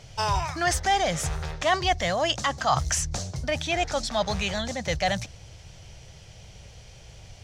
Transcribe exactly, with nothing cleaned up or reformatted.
No esperes. Cámbiate hoy a Cox. Requiere Cox Mobile Gig Unlimited garantía.